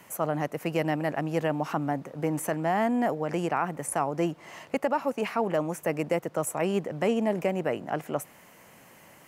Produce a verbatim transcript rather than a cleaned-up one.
اتصالا هاتفيا من الأمير محمد بن سلمان ولي العهد السعودي للتباحث حول مستجدات التصعيد بين الجانبين الفلسطيني.